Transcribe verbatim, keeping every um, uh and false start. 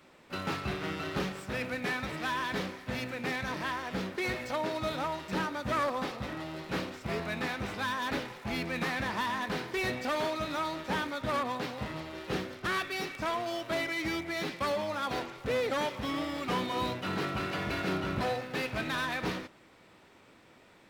Slipping and a sliding, sleeping and a hiding, been told a long time ago. Slipping and a sliding, sleeping and a hiding, been told a long time ago. I've been told, baby, you've been bold, I won't be your fool no more. Oh, big and I